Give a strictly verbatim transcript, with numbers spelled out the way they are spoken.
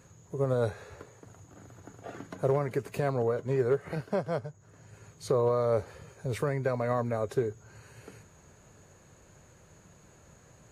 we're gonna, I don't want to get the camera wet neither. So uh, it's running down my arm now too.